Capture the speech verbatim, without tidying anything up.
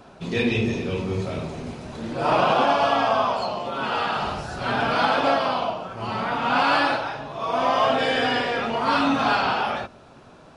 Chiedete dove farlo.